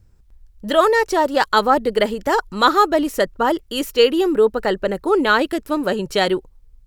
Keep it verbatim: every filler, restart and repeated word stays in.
Dronacharya award గ్రహీత మహాబలి సత్పాల్ ఈ stadium రూపకల్పనకు నాయకత్వం వహించారు.